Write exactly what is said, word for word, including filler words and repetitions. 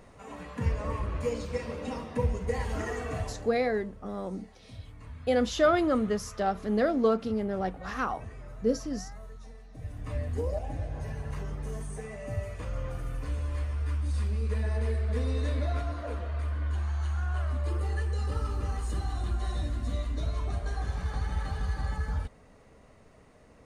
Squared, um, and I'm showing them this stuff, and they're looking, and they're like, "Wow, this is."